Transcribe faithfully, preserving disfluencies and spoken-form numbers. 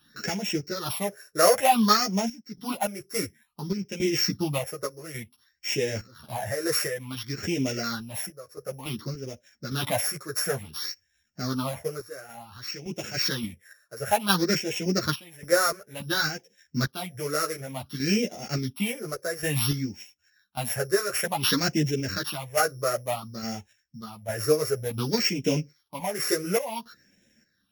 כמה שיותר לעשות, להראות להם מה, מה זה טיפול אמיתי. אומרים תמיד סיפור בארצות הברית, שהאלה שמשגיחים על הנשיא בארצות הברית, קוראים לזה באמריקה Secret Service, השירות החשאי. אז אחד מהעבודה של השירות החשאי זה גם לדעת מתי דולרים הם אמיתיים ומתי זה זיוף. אז הדרך שבה, אני שמעתי את זה מאחד שעבד ב- ב- ב- ב- באזור הזה בוושינגטון, הוא אמר לי שהם לא